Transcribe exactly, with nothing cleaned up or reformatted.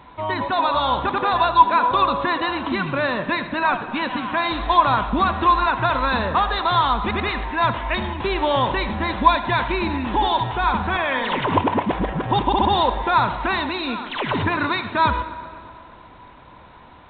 De sábado, sábado catorce de diciembre, desde las dieciséis horas, cuatro de la tarde. Además, mezclas en vivo desde Guayaquil, J C. J C Mix, cervezas